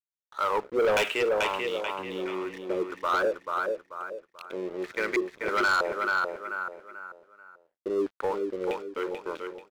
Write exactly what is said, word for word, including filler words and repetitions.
I hope you like it. Like it. Like it. You decide to buy it. Buy it. Buy it. Buy it. It's gonna be. It's gonna run out. Run out. Run out. Run out. Run out. Run out.